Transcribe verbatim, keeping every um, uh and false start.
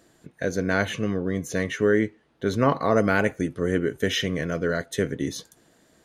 as a national marine sanctuary, does not automatically prohibit fishing and other activities.